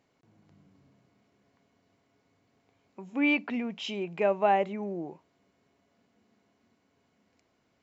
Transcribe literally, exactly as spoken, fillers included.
выключи говорю